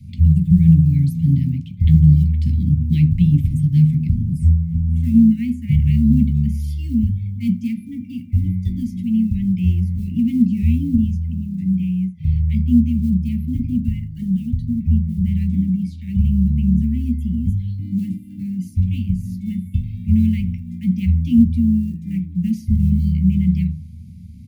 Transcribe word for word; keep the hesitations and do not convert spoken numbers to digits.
The coronavirus pandemic and the lockdown might be for South Africans. From my side, I would assume that definitely after this twenty-one days, or even during these twenty-one days, I think there will definitely be a lot more people that are going to be struggling with anxieties, with uh, stress, with, you know, like adapting to like this normal and then adapting